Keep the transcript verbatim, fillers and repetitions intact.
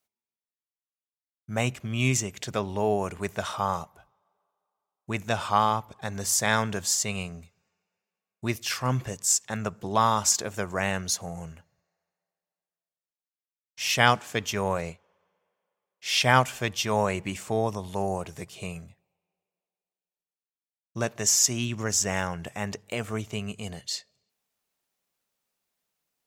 Make music to the Lord with the harp, with the harp and the sound of singing, with trumpets and the blast of the ram's horn. Shout for joy, shout for joy before the Lord the King. Let the sea resound and everything in it.